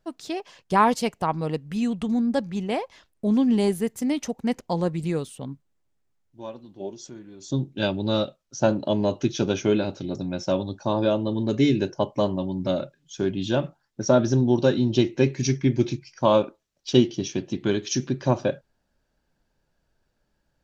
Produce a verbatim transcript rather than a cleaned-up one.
ki gerçekten böyle bir yudumunda bile onun lezzetini çok net alabiliyorsun. Bu arada doğru söylüyorsun. Ya buna sen anlattıkça da şöyle hatırladım. Mesela bunu kahve anlamında değil de tatlı anlamında söyleyeceğim. Mesela bizim burada İncek'te küçük bir butik kahve şey keşfettik. Böyle küçük bir kafe.